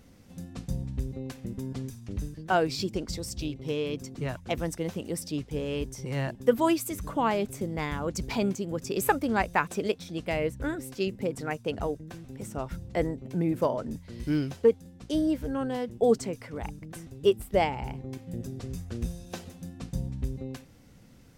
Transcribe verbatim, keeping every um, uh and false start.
Oh, she thinks you're stupid. Yeah. Everyone's going to think you're stupid. Yeah. The voice is quieter now, depending what it is. Something like that. It literally goes, oh, stupid. And I think, oh, piss off and move on. Mm. But even on an autocorrect, it's there.